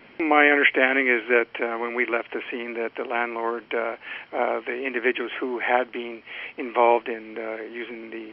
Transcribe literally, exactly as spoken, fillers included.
My understanding is that uh, when we left the scene, that the landlord, uh, uh, the individuals who had been involved in uh, using the